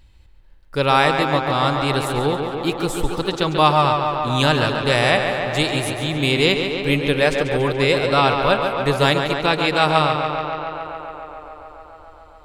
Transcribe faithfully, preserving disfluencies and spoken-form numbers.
कराए दे मकान दी रसोऽ इक सुखद चंभा हा। इ'यां लगदा ऐ जे इसगी मेरे पिंटरैस्ट बोर्ड दे आधार पर डिजाइन कीता गेदा हा।